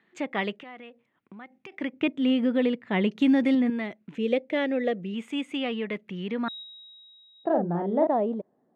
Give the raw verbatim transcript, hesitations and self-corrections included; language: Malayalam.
മികച്ച കളിക്കാരെ മറ്റ് ക്രിക്കറ്റ് ലീഗുകളിൽ കളിക്കുന്നതിൽ നിന്ന് വിലക്കാനുള്ള ബി സി സി ഐയുടെ തീരുമാനം അത്ര നല്ലതായില്ല.